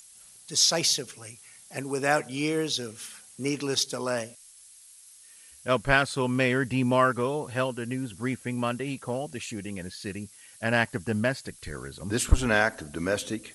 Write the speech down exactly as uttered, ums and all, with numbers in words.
decisively and without years of needless delay. El Paso Mayor DeMargo held a news briefing Monday. He called the shooting in his city an act of domestic terrorism. This was an act of domestic